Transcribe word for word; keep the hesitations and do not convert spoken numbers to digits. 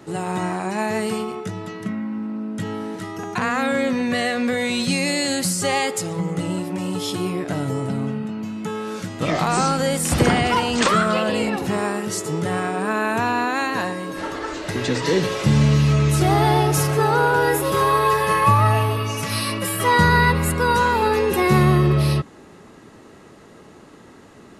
light. I remember you said, don't leave me here alone, but all that's dead ain't gone in past tonight. You just did. Just close your eyes, the sun is going down.